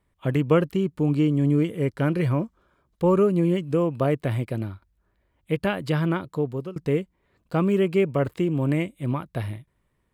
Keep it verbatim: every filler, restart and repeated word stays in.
ᱟᱹᱰᱤ ᱵᱟᱹᱲᱛᱤ ᱯᱩᱸᱜᱤ ᱧᱩᱧᱩᱭᱤᱡ ᱮ ᱠᱟᱱ ᱨᱮᱦᱚᱸ ᱯᱟᱹᱣᱨᱟᱹ ᱧᱩᱧᱩᱭᱤᱡ ᱫᱚ ᱵᱟᱭ ᱛᱟᱦᱮᱸ ᱠᱟᱱᱟ ᱾ ᱮᱴᱟᱜ ᱡᱟᱦᱟᱸᱱᱟᱜ ᱠᱚ ᱵᱚᱫᱚᱞ ᱛᱮ ᱠᱟᱹᱢᱤ ᱨᱮᱜᱮ ᱵᱟᱹᱲᱛᱤ ᱢᱚᱱᱮᱭ ᱮᱢᱟᱜ ᱛᱟᱦᱮᱸ ᱾